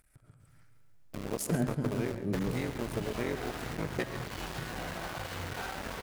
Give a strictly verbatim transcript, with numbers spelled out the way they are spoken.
نبص في الغيب ونجيب وفي الغيب وفي